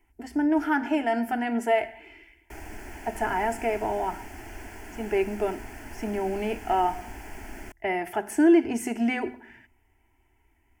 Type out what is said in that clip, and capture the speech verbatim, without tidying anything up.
Hvis man nu har en helt anden fornemmelse af at tage ejerskab over sin bækkenbund, sin yoni, og øh, fra tidligt i sit liv